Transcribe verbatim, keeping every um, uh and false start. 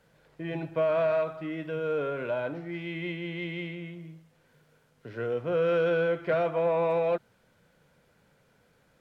une partie de la nuit. Je veux qu'avant